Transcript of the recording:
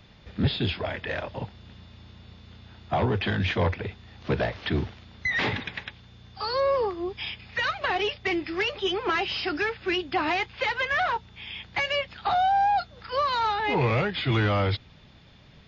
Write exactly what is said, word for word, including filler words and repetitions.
Missus Rydell. I'll return shortly with Act Two. Oh, somebody's been drinking my sugar-free Diet seven up, and it's all gone. Oh, actually, I...